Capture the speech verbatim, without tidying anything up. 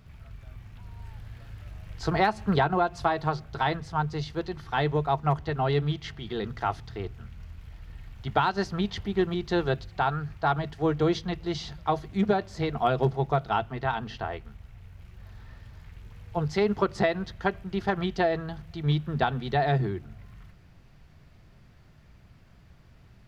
Zum ersten Januar zweitausenddreiundzwanzig wird in Freiburg auch noch der neue Mietspiegel in Kraft treten. Die Basis-Mietspiegelmiete wird dann damit wohl durchschnittlich auf über zehn Euro pro Quadratmeter ansteigen. Um zehn Prozent könnten die VermieterInnen die Mieten dann wieder erhöhen.